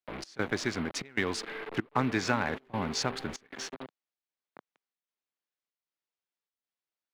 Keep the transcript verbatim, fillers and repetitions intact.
surfaces and materials through undesired foreign substances.